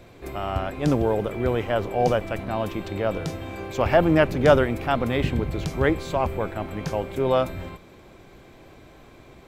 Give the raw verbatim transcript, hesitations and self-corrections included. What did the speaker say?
uh, in the world that really has all that technology together. So having that together in combination with this great software company called Tula